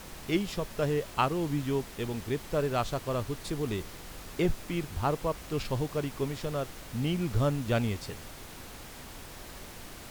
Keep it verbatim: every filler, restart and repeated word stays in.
এই সপ্তাহে আরও অভিযোগ এবং গ্রেপ্তারের আশা করা হচ্ছে বলে এফপির ভারপ্রাপ্ত সহকারী কমিশনার নীল ঘন জানিয়েছেন।